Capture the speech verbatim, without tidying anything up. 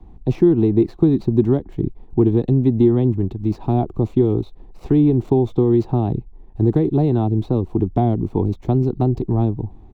Assuredly, the exquisites of the Directory would have envied the arrangement of these high-art coiffures, three and four stories high, and the great Leonard himself would have bowed before his transatlantic rival.